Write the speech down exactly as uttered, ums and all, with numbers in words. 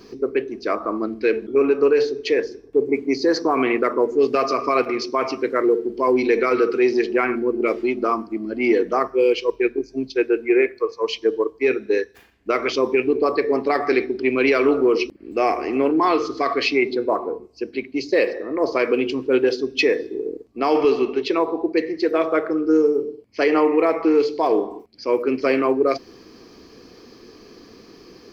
de petiția asta, mă întreb. Eu le doresc succes. Se plictisesc oamenii dacă au fost dați afară din spații pe care le ocupau ilegal de treizeci de ani în mod gratuit, da, în primărie, dacă și-au pierdut funcțiile de director sau și le vor pierde, dacă și-au pierdut toate contractele cu primăria Lugoj, da, e normal să facă și ei ceva, că se plictisesc, nu o să aibă niciun fel de succes. N-au văzut. De ce n-au făcut petiție de asta când s-a inaugurat S P A U sau când s-a inaugurat